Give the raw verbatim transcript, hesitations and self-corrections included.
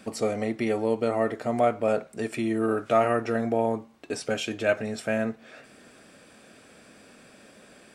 So it may be a little bit hard to come by, but if you're a diehard Dragon Ball, especially Japanese fan,